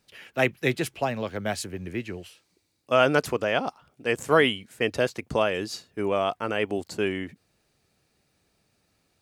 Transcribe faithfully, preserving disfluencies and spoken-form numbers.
They, they're just playing like a massive individuals. Uh, and that's what they are. They're three fantastic players who are unable to